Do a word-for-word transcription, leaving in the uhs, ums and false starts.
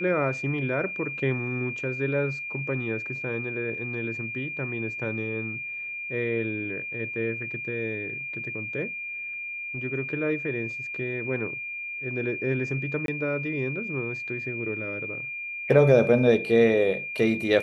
le va similar porque muchas de las compañías que están en el, en el S and P también están en el E T F que te, que te conté. Yo creo que la diferencia es que, bueno, en el, el S and P también da dividendos, no estoy seguro, la verdad. Creo que depende de qué, qué E T F